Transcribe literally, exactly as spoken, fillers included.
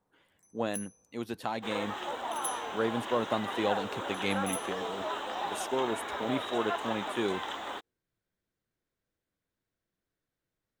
when it was a tie game. Ravens brought it on the field and kicked the game-winning field goal. The score was twenty-four to twenty-two.